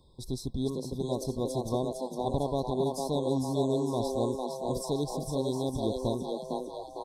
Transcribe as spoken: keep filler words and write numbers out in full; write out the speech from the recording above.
Стесипин двенадцать двадцать два обрабатывается бензиновым маслом в целях сохранения объекта.